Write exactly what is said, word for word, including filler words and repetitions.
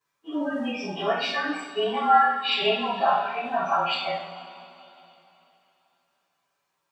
Figuren ließ in Deutschland, Dänemark, Schweden und auch Finnland ausstellen.